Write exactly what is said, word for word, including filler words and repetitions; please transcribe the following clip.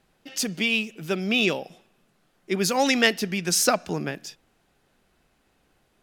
to be the meal. It was only meant to be the supplement.